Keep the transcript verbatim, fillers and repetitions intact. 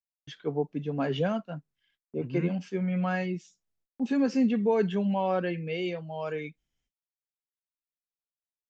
que eu vou pedir uma janta, eu queria Uhum. um filme mais. Um filme assim de boa, de uma hora e meia, uma hora e